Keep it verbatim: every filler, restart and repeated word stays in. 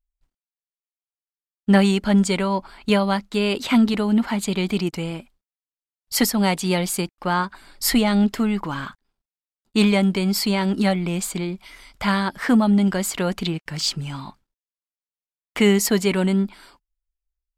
너희 번제로 여호와께 향기로운 화제를 드리되 수송아지 열셋과 수양 둘과 일 년 된 수양 열넷을 다 흠없는 것으로 드릴 것이며 그 소재로는